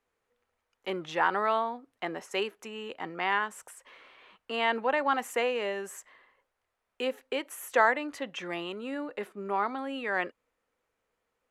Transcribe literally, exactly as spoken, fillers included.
in general and the safety and masks. And what I want to say is, if it's starting to drain you, if normally you're an